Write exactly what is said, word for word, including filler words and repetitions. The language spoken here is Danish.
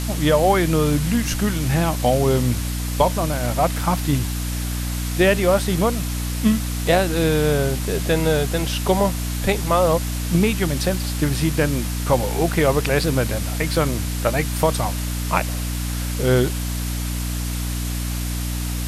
Vi er over i noget lys gylden her, og øhm, boblerne er ret kraftige. Det er de også i munden. Mm. Ja, øh, den, øh, den skummer pænt meget op. Medium intens, det vil sige, at den kommer okay op af glasset, men den er ikke sådan, den er ikke for travlt. Nej. Øh,